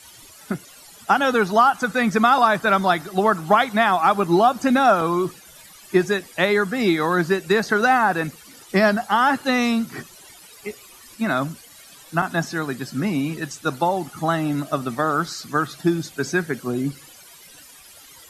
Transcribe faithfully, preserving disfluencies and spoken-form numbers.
I know there's lots of things in my life that I'm like, Lord, right now, I would love to know, is it A or B, or is it this or that? And and I think, it, you know, not necessarily just me, it's the bold claim of the verse, verse two specifically.